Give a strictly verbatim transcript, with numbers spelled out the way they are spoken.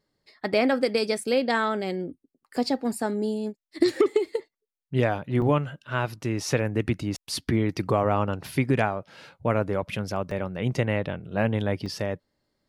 At the end of the day, just lay down and catch up on some memes. Yeah, you won't have the serendipity spirit to go around and figure out what are the options out there on the internet and learning, like you said.